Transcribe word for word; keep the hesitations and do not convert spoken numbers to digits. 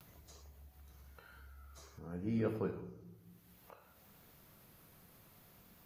عادي يا خويا.